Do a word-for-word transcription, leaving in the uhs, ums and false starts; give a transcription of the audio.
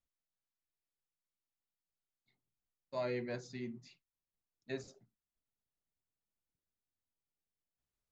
طيب يا سيدي، اسم.